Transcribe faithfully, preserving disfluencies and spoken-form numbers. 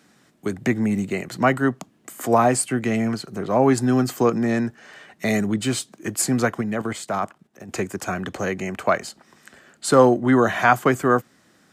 with big meaty games. My group flies through games. There's always new ones floating in, and we just, it seems like we never stop and take the time to play a game twice. So we were halfway through our